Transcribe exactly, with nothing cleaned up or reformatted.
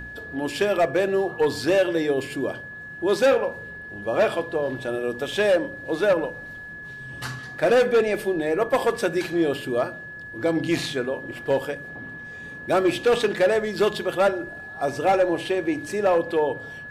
משה רבנו עוזר ליהושע, הוא עוזר לו, הוא מברך אותו, משנה לו את השם, עוזר לו. כלב בן יפונה לא פחות צדיק מיהושע, הוא גם גיס שלו, משפחה. גם אשתו של כלב היא זאת שבכלל עזרה למשה והצילה אותו